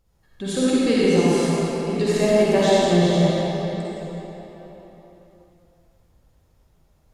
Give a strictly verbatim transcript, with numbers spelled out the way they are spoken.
de s'occuper des enfants et de faire les tâches ménagères.